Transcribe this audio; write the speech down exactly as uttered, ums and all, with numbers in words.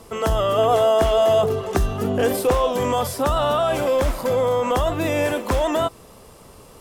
Es olmasa yokuma bir konu